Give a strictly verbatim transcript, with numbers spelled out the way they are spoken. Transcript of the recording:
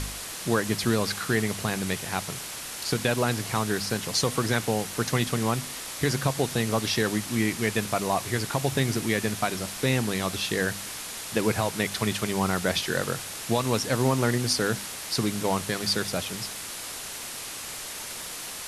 where it gets real is creating a plan to make it happen. So deadlines and calendar are essential. So for example, for twenty twenty-one, here's a couple of things I'll just share. We, we, we identified a lot, but here's a couple of things that we identified as a family I'll just share that would help make twenty twenty-one our best year ever. One was everyone learning to surf so we can go on family surf sessions.